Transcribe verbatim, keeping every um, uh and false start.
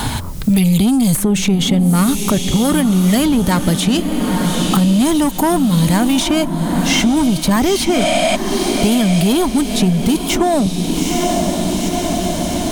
Building એસોસિએશનમાં કઠોર નિર્ણય લીધા પછી અન્ય લોકો મારા વિશે શું વિચારે છે તે અંગે હું ચિંતિત છું.